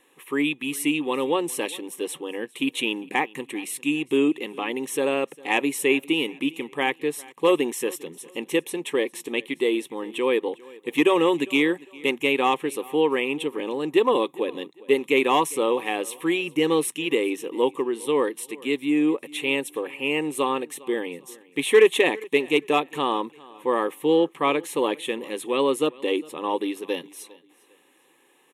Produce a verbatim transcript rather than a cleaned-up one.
Free B C one oh one sessions this winter, teaching backcountry ski boot and binding setup, A V I safety and beacon practice, clothing systems, and tips and tricks to make your days more enjoyable. If you don't own the gear, Bentgate offers a full range of rental and demo equipment. Bentgate also has free demo ski days at local resorts to give you a chance for hands-on experience. Be sure to check bentgate dot com for our full product selection as well as updates on all these events.